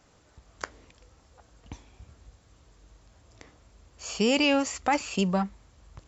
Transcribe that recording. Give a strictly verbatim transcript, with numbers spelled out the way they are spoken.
serious спасибо